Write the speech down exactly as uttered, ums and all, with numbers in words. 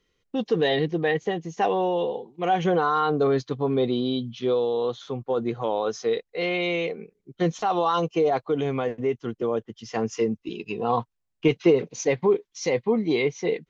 Tutto bene, tutto bene. Senti, stavo ragionando questo pomeriggio su un po' di cose e pensavo anche a quello che mi hai detto l'ultima volta che ci siamo sentiti, no? Che te sei, pu- sei pugliese,